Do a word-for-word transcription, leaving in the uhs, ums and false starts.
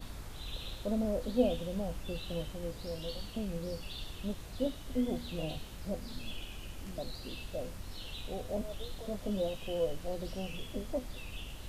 Och de här högre matpriserna som vi ser nu, de hänger ju mycket ihop med hemmapriser. Och om vi konsumerar på vad det går åt